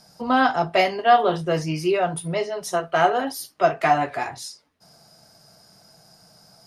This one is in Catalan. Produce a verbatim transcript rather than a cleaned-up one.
Acostuma a prendre les decisions més encertades per cada cas.